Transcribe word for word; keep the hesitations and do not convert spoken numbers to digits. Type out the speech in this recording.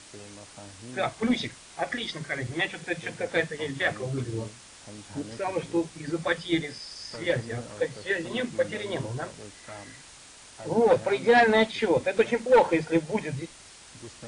Да, плюсик. Отлично, коллеги. У меня что-то что какая-то вяка вылезла. Сказала, что из-за потери связи. А, кстати, связи нет, потери не было, да? Вот, про идеальный отчет. Это очень плохо, если будет